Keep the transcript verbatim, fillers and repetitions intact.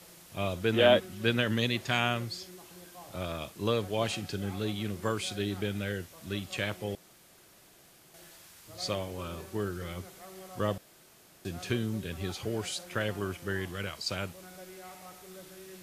Uh, been yeah. there, been there many times. Uh, love Washington and Lee University. Been there at Lee Chapel. Saw uh, where uh, Robert entombed and his horse Traveler's buried right outside